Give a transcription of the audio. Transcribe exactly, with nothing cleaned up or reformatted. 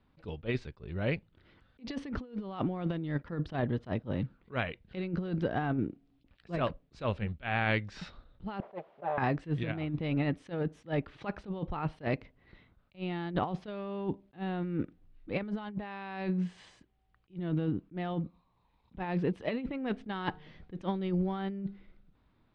basically, right? It just includes a lot more than your curbside recycling. Right. It includes um, like Cell- cellophane bags. Plastic bags is yeah. the main thing, and it's so it's like flexible plastic, and also um, Amazon bags. You know, the mail bags. It's anything that's not that's only one